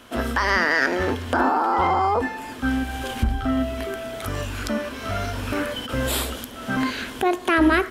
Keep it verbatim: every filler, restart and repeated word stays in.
Mantap. Pertama